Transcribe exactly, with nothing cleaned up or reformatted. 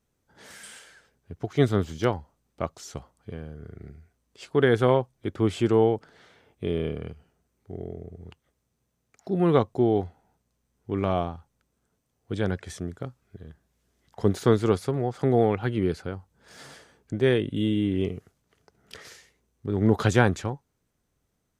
복싱 선수죠. 박서. 예, 시골에서 도시로 예, 뭐 꿈을 갖고 올라오지 않았겠습니까? 네. 권투 선수로서 뭐 성공을 하기 위해서요. 근데 이 뭐 녹록하지 않죠.